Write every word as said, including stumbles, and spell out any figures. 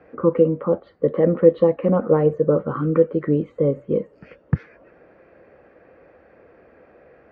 cooking pot, the temperature cannot rise above one hundred degrees Celsius.